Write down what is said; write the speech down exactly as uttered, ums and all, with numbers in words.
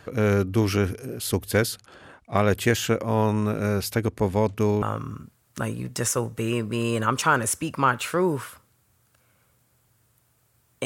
duży sukces, ale cieszy on z tego powodu, um, like you disobeyed me and I'm trying to speak my truth.